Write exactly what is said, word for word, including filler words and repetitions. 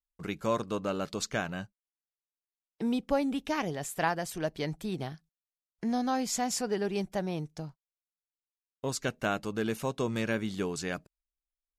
Ricordo dalla Toscana? Mi può indicare la strada sulla piantina? Non ho il senso dell'orientamento. Ho scattato delle foto meravigliose.